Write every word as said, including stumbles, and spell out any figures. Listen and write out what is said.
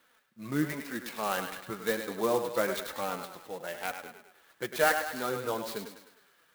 moving through time to prevent the world's greatest crimes before they happen. But Jack's no-nonsense